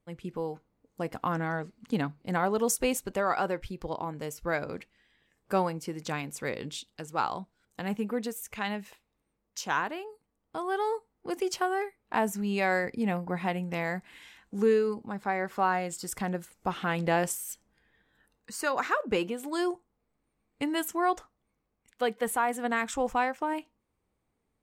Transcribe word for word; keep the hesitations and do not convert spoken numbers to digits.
people like on our, you know, in our little space, but there are other people on this road going to the Giant's Ridge as well. And I think we're just kind of chatting a little with each other as we are, you know, we're heading there. Lou, my firefly, is just kind of behind us. So how big is Lou in this world? Like the size of an actual firefly?